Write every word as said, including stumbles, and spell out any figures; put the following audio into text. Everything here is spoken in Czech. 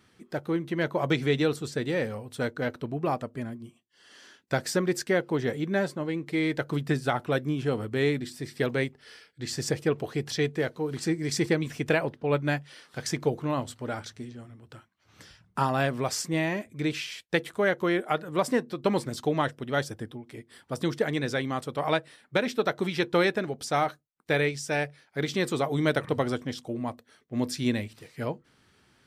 takovým tím, jako abych věděl, co se děje, jo? Co, jako, jak to bublá ta pěna dní. Tak jsem vždycky jako, že i dnes novinky, takový ty základní, že jo, weby, když jsi chtěl být, když jsi se chtěl pochytřit, jako, když jsi, když jsi chtěl mít chytré odpoledne, tak si kouknul na Hospodářky, že jo, nebo tak. Ale vlastně, když teďko jako je, a vlastně to, to moc nezkoumáš, podíváš se titulky, vlastně už tě ani nezajímá, co to, ale bereš to takový, že to je ten obsah, který se, a když něco zaujme, tak to pak začneš zkoumat pomocí jiných těch, jo.